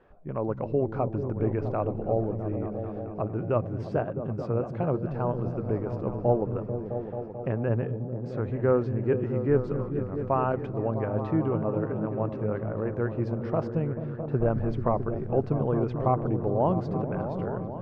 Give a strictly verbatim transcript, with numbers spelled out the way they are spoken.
you know, like a whole cup is the biggest out of all of the of the, of the set, and so that's kind of the talent was the biggest of all of them. And then it, so he goes and he get, he gives you know, five to the one guy, two to another, and then one to the other guy. Right there, he's entrusting to them his property. Ultimately, this property belongs to the master.